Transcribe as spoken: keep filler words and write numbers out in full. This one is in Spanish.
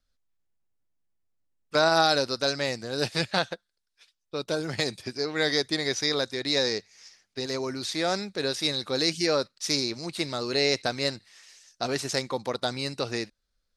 Claro, totalmente. ¿No? Totalmente. Uno que tiene que seguir la teoría de, de la evolución, pero sí, en el colegio, sí, mucha inmadurez también. A veces hay comportamientos de